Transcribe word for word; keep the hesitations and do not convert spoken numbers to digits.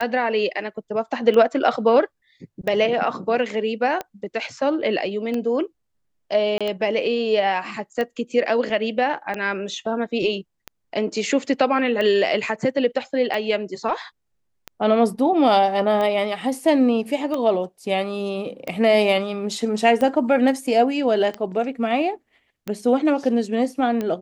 قادرة عليه. انا كنت بفتح دلوقتي الاخبار، بلاقي اخبار غريبة بتحصل الايومين دول. أه بلاقي حادثات كتير قوي غريبة، انا مش فاهمة في ايه. انتي شفتي طبعا ال- ال- الحادثات اللي بتحصل الايام دي، صح؟ انا مصدومه، انا يعني حاسه ان في حاجه غلط. يعني احنا يعني مش مش عايزه اكبر نفسي قوي ولا اكبرك معايا، بس هو احنا ما كناش بنسمع عن